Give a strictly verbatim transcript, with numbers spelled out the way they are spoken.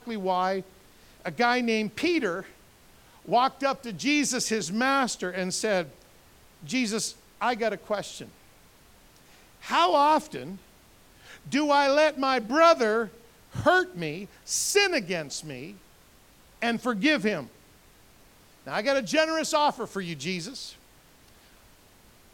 why a guy named Peter walked up to Jesus, his master, and said, Jesus, I got a question. How often do I let my brother hurt me, sin against me, and forgive him? Now, I got a generous offer for you, Jesus.